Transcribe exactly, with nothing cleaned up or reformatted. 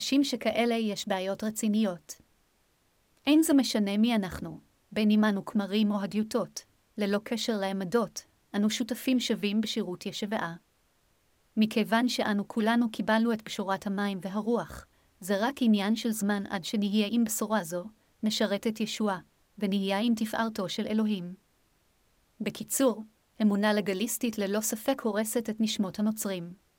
לאנשים שכאלה יש בעיות רציניות. אין זה משנה מי אנחנו, בין אם אנו כמרים או הדיוטות, ללא קשר לעמדות, אנו שותפים שווים בשירות ישבעה. מכיוון שאנו כולנו קיבלנו את בשורת המים והרוח, זה רק עניין של זמן עד שנהיה עם בשורה זו, נשרת את ישוע, ונהיה עם תפארתו של אלוהים. בקיצור, אמונה לגליסטית ללא ספק הורסת את נשמות הנוצרים.